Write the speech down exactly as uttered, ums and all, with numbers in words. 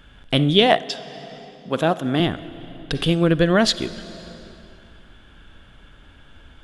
And yet, without the man, the king would have been rescued.